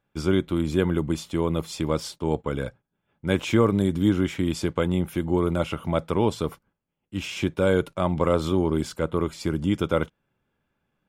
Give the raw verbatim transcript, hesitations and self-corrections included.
изрытую землю бастионов Севастополя, на черные движущиеся по ним фигуры наших матросов и считают амбразуры, из которых сердито торчат